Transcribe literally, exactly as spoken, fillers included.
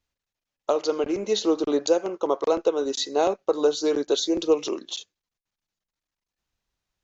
Els amerindis l'utilitzaven com a planta medicinal per les irritacions dels ulls.